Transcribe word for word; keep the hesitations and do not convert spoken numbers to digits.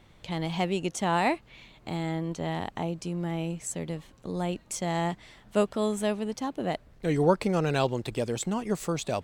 kind of heavy guitar, and uh, I do my sort of light uh, vocals over the top of it. Now, you're working on an album together. It's not your first album.